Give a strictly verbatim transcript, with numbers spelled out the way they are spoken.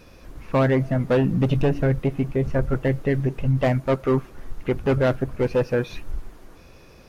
For example, digital certificates are protected within tamper-proof cryptographic processors.